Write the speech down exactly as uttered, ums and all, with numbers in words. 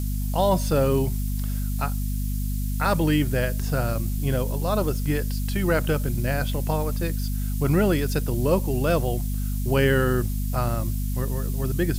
also, I, I believe that, um, you know, a lot of us get too wrapped up in national politics when really it's at the local level where, um, where, where, where the biggest